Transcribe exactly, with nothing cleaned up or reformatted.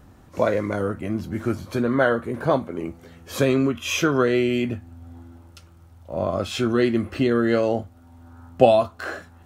by Americans because it's an American company. Same with Charade, uh, Charade Imperial, Buck,